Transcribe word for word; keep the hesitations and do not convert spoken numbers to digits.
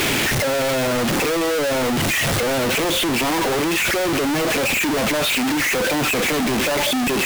Euh, très, euh, très souvent, au risque de mettre sur la place publique certains secrets d'État qui